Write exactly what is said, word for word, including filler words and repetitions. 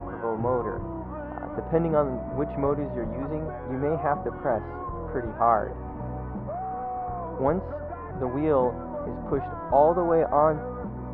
motor. Uh, depending on which motors you're using, you may have to press pretty hard. Once the wheel is pushed all the way on